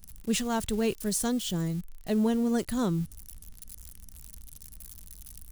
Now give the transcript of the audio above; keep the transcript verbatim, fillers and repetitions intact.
We shall have to wait for sunshine, and when will it come?